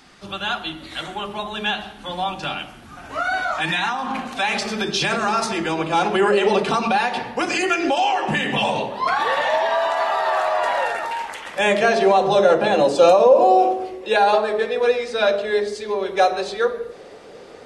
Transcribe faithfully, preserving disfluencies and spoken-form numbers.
For that, we everyone have probably met for a long time. And now, thanks to the generosity of Bill McConnell, we were able to come back with even more people! And guys, you want to plug our panel, so... Yeah, if anybody's uh, curious to see what we've got this year,